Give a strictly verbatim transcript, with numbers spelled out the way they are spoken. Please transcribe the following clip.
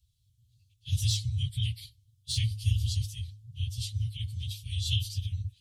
Het is gemakkelijk, zeg ik heel voorzichtig, maar het is gemakkelijk om iets voor jezelf te doen.